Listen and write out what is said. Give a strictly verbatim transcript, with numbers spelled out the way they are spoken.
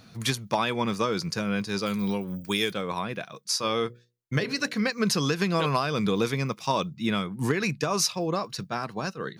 just buy one of those and turn it into his own little weirdo hideout. So maybe the commitment to living on an island or living in the pod, you know, really does hold up to bad weather even.